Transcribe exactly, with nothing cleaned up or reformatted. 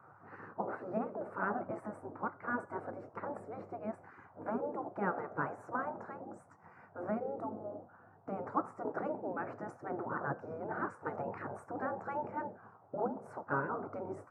Auf jeden Fall ist es ein Podcast, der für dich ganz wichtig ist, wenn du gerne Weißwein trinkst, wenn du den trotzdem trinken möchtest, wenn du Allergien hast, weil den kannst du dann trinken und sogar mit den Historien